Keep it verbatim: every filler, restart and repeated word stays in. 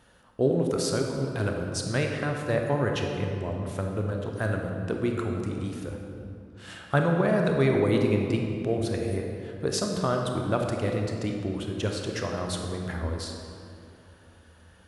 All of the so-called elements may have their origin in one fundamental element that we call the ether. I'm aware that we are wading in deep water here, but sometimes we love to get into deep water just to try our swimming powers.